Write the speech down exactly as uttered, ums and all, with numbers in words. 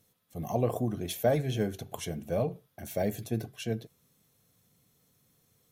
Van alle goederen is vijfenzeventig procent wel en vijfentwintig procent